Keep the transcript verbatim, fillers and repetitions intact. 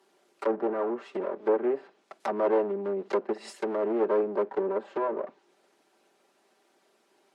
Kalte nagusia, berriz, amaren immunitate sistemari eragindako erasoa da.